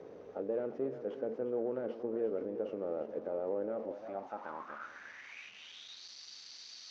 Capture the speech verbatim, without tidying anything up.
Alderantziz, eskatzen duguna eskubide berdintasuna da, eta dagoena guztiontzat egotea.